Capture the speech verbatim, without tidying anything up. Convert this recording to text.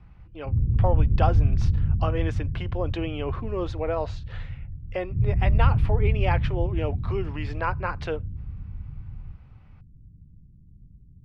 you know, probably dozens of innocent people and doing, you know, who knows what else, and and not for any actual, you know, good reason, not not to